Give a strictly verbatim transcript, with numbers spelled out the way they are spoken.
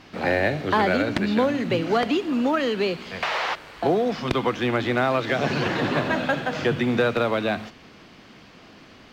Eh? Ho ha dit deixem... molt bé, ho ha dit molt bé. Eh. Uf, tu pots imaginar les ganes que tinc de treballar.